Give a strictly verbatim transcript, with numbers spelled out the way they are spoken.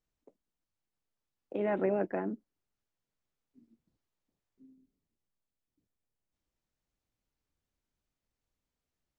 Era re bacán.